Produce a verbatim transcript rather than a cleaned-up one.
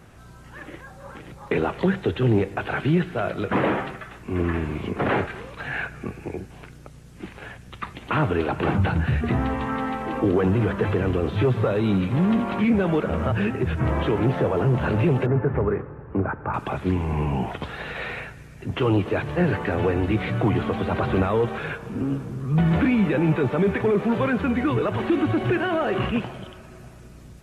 El apuesto Johnny atraviesa... La... Mm. Abre la puerta. Wendy lo está esperando ansiosa y enamorada. Johnny se abalanza ardientemente sobre las papas. Mm. Johnny se acerca a Wendy, cuyos ojos apasionados brillan intensamente con el fulgor encendido de la pasión desesperada. Y...